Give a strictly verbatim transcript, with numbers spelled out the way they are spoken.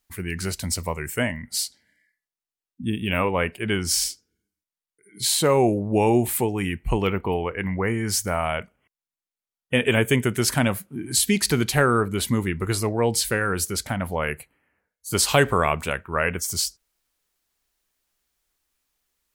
for the existence of other things. You, you know, like it is so woefully political in ways that, and, and I think that this kind of speaks to the terror of this movie, because the World's Fair is this kind of like, it's this hyper object, right? It's this